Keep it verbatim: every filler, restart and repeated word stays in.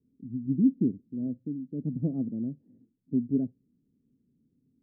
difícil, né? Tem outra palavra, né? Por, por aqui.